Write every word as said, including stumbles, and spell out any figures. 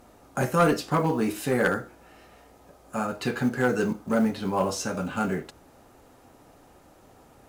I thought it's probably fair uh, to compare the Remington Wallace seven hundred